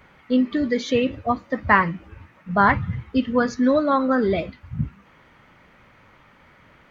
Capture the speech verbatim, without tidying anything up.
into the shape of the pan, but it was no longer lead.